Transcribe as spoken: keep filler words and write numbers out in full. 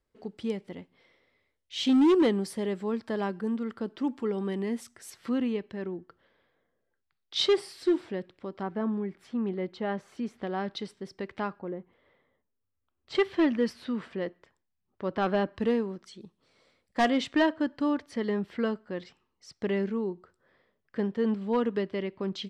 cu pietre și nimeni nu se revoltă la gândul că trupul omenesc sfârie pe rug. Ce suflet pot avea mulțimile ce asistă la aceste spectacole? Ce fel de suflet pot avea preoții care își pleacă torțele în flăcări spre rug, cântând vorbe de reconciliere